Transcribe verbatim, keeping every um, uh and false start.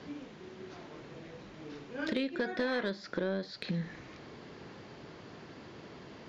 три кота раскраски.